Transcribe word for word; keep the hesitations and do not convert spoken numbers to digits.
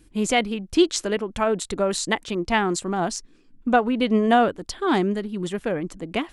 He said he'd teach the little toads to go snatching towns from us, but we didn't know at the time that he was referring to the gaff